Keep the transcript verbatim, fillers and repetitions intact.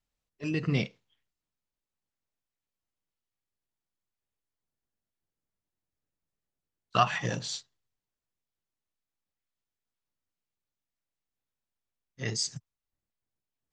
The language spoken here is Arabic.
الاثنين. صح يس. يس.